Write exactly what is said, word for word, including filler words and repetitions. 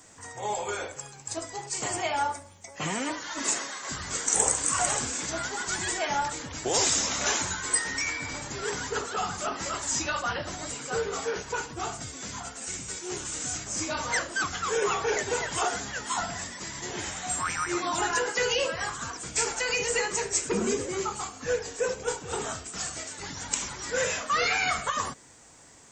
어, 왜? 젖꼭지 주세요. 응? 뭐? 젖꼭지 주세요. 뭐? 지가 말해놓으니까. 지가 말해놓으니까. 어, 촉촉이? 촉촉이 주세요, 촉촉이.